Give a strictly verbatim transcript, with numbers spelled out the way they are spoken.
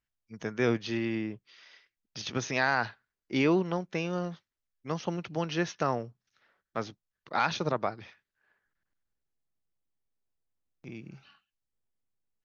entendeu? De, de tipo assim, ah, eu não tenho, não sou muito bom de gestão, mas acha trabalho. E